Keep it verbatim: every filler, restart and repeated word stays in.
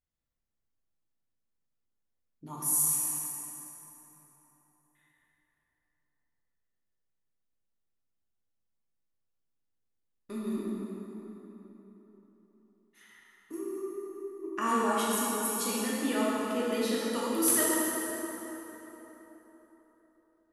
Nossa. Uhum. Hum. Ah, eu acho esse convite ainda pior porque ele deixa todo o seu.